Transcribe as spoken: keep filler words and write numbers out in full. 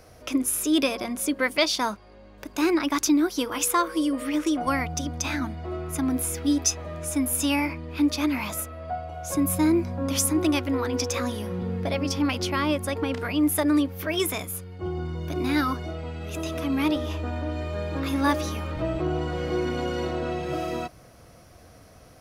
conceited and superficial. But then I got to know you. I saw who you really were deep down. Someone sweet, sincere, and generous. Since then, there's something I've been wanting to tell you. But every time I try, it's like my brain suddenly freezes. But now, I think I'm ready. I love you.